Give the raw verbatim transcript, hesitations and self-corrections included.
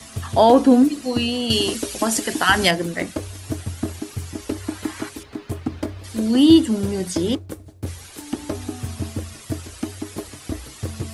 어, 도미구이. 맛있겠다. 아니야, 근데. 구이 종류지?